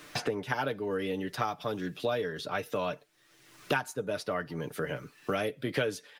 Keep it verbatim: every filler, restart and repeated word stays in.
category in your top one hundred players, I thought that's the best argument for him, right? Because